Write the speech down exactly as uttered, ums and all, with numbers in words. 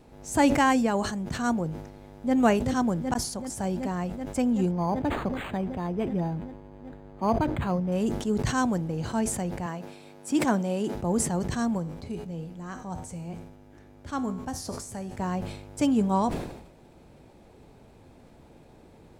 世界又恨他們，因為他們不屬世界，正如我不屬世界一樣。我不求你叫他們離開世界，只求你保守他們脫離那惡者。他們不屬世界，正如我